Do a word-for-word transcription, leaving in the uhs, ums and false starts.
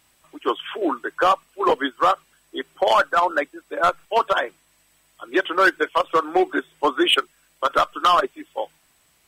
which was full, the cup full of his wrath, he poured down like this the earth four times. I'm yet to know if the first one moved his position, but up to now I see four.